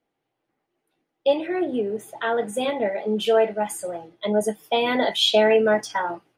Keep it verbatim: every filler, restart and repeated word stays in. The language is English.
In her youth, Alexander enjoyed wrestling and was a fan of Sherri Martel.